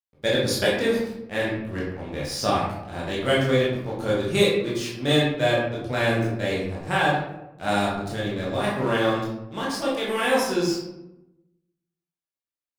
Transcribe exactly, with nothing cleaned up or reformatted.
better perspective and grip on their side. Uh, they graduated before COVID hit, which meant that the plans that they had had uh, for turning their life around, much like everyone else's,